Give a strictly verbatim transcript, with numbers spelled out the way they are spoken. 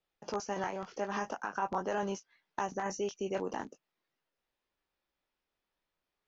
توسعه نیافته و حتی عقب مانده را نیز از نزدیک دیده بودند.